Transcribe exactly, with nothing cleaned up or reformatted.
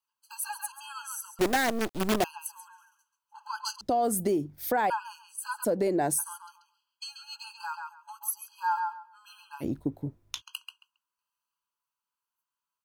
naanị iri na Tọzdee, Fraịde, Satọdee na ikuku